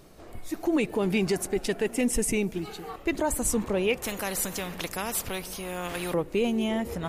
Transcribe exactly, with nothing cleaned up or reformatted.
Și cum îi convingeți pe cetățeni să se implice? Pentru asta sunt proiecte în care suntem implicați, proiecte europene,